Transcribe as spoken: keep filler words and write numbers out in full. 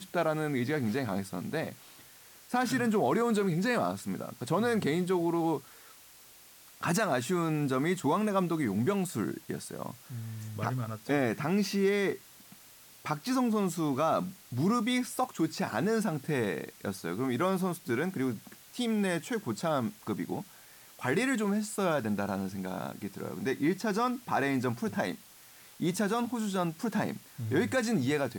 싶다라는 의지가 굉장히 강했었는데 사실은 좀 어려운 점이 굉장히 많았습니다. 그러니까 저는 개인적으로 가장 아쉬운 점이 조광래 감독의 용병술이었어요. 음, 말이 다, 많았죠. 네, 당시에 박지성 선수가 무릎이 썩 좋지 않은 상태였어요. 그럼 이런 선수들은 그리고 팀 내 최고참급이고 관리를 좀 했어야 된다라는 생각이 들어요. 근데 일 차전 바레인전 풀타임, 이 차전 호주전 풀타임 음. 여기까지는 이해가 돼요.